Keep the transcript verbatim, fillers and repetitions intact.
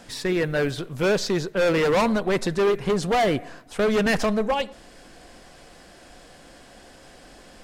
See in those verses earlier on that we're to do it his way. Throw your net on the right